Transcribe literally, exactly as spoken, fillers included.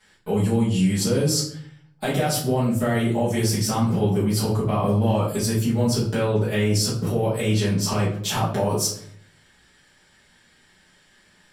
or your users. I guess one very obvious example that we talk about a lot is if you want to build a support agent type chatbot.